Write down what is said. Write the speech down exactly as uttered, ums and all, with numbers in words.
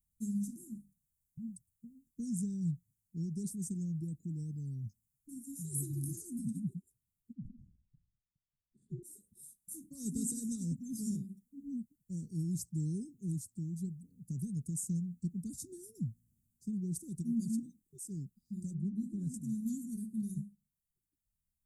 A gente dá. Pois é. Eu deixo você lamber a colher da... Eu vou fazer, obrigada. Oh, tô sendo, não. Oh, oh, eu estou, eu estou, já, tá vendo? Eu tô sendo, tô compartilhando. Você não gostou? Eu tô compartilhando com você. Tô abrindo meu coração. Uma mísera colher.